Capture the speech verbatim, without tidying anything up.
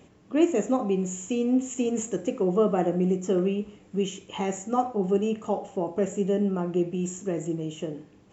Grace has not been seen since the takeover by the military, which has not overtly called for President Mugabe's resignation